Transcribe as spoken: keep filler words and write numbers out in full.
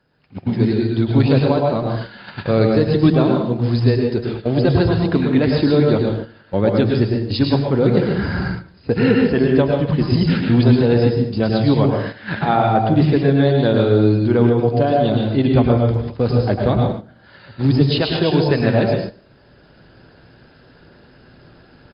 Du coup, je vais de, de gauche à droite. Hein. Euh, Xavier Baudin, donc vous êtes, on vous a présenté comme glaciologue, on va dire que vous êtes géomorphologue, c'est le terme plus précis. Vous vous intéressez bien sûr à tous les phénomènes euh, de la haute montagne et les permafrost alpins. Vous êtes chercheur au C N R S.